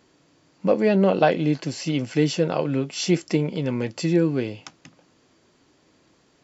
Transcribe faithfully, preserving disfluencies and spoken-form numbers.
but we are not likely to see inflation outlook shifting in A material way